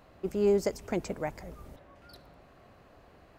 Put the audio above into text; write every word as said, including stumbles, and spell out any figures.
Views its printed record.